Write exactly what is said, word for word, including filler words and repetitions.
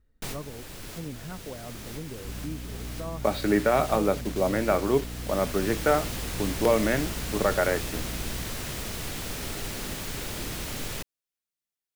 Facilitar el desdoblament del grup quan el projecte puntualment ho requereixi.